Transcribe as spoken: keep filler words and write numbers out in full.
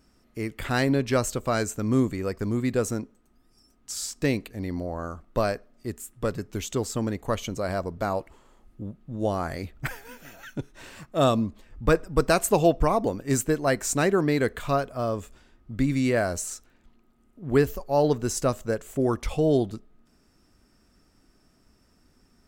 it kind of justifies the movie. Like the movie doesn't stink anymore, but it's but it, there's still so many questions I have about why. um, but but that's the whole problem, is that like Snyder made a cut of B V S with all of the stuff that foretold